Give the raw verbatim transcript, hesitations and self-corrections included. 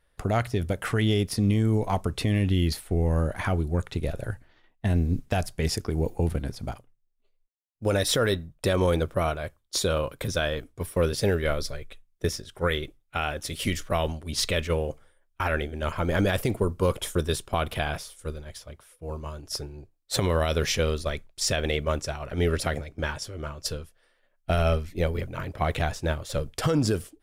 productive, but creates new opportunities for how we work together. And that's basically what Woven is about. When I started demoing the product, so because I, before this interview, I was like, this is great. Uh, it's a huge problem. We schedule, I don't even know how many, I mean, I think we're booked for this podcast for the next like four months and some of our other shows like seven, eight months out. I mean, we're talking like massive amounts of, of, you know, we have nine podcasts now. So tons of